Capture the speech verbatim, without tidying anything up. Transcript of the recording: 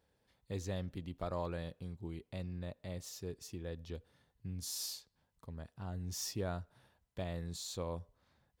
Esempi di parole in cui N S si legge ns, come ansia, penso,